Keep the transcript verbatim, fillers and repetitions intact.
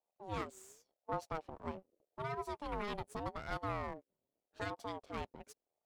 Yes, most definitely. When I was looking around at some of the other haunting type ex-